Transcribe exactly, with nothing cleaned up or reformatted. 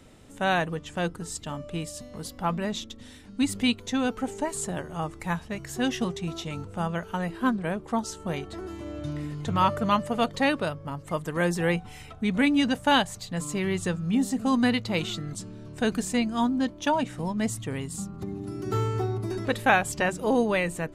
Third, which focused on peace, was published, we speak to a professor of Catholic social teaching, Father Alejandro Crosthwaite. To mark the month of October, month of the Rosary, we bring you the first in a series of musical meditations focusing on the joyful mysteries. But first, as always at